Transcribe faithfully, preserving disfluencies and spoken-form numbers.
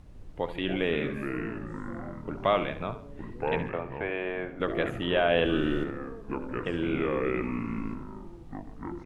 posibles culpables, ¿no? Entonces lo que hacía el, el